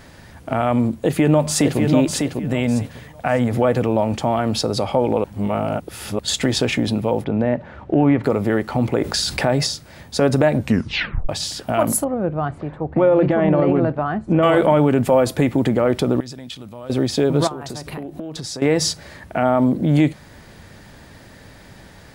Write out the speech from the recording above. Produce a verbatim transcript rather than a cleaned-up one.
Um, if you're not settled, if you're not settled then A, you've waited a long time, so there's a whole lot of uh, stress issues involved in that, or you've got a very complex case. So it's about advice. Um, what sort of advice are you talking well, about? Again, I would, advice? No, I would advise people to go to the Residential Advisory Service right, or, to, okay. or, or to C S. Um, you